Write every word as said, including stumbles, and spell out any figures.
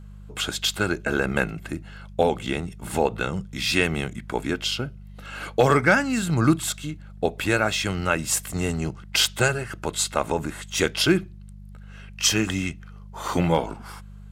Przez cztery elementy, ogień, wodę, ziemię i powietrze, organizm ludzki opiera się na istnieniu czterech podstawowych cieczy, czyli humorów.